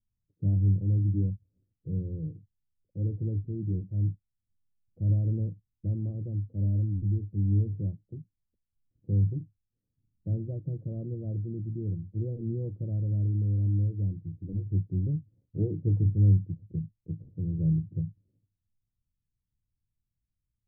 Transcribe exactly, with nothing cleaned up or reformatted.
Şahin ona gidiyor. Ee, Oracle'a şey diyor, sen kararını, ben madem kararımı biliyorsun niye şey yaptın, sordum. Ben zaten kararını verdiğini biliyorum. Buraya niye o kararı verdiğini öğrenmeye geldim filan şeklinde. O çok hoşuma gitmişti. O kısım özellikle.